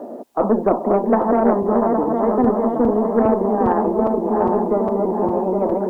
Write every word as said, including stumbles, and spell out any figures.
اه بالظبط. هي في الحرارة شايفة ان السوشيال ميديا ليها عيوب كتيرة جدا، ممكن ان هي